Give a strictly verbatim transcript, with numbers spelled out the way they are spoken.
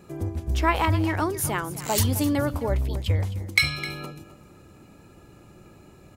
Try adding your own sounds by using the record feature.